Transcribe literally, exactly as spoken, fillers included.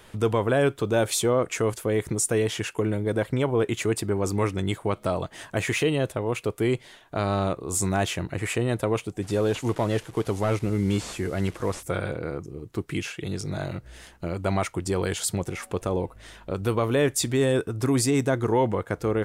добавляют туда все, чего в твоих настоящих школьных годах не было и чего тебе, возможно, не хватало. Ощущение того, что ты э, значим, ощущение того, что ты делаешь, выполняешь какую-то важную миссию, а не просто э, тупишь, я не знаю, э, домашку делаешь, смотришь в потолок. Добавляют тебе друзей до гроба, которых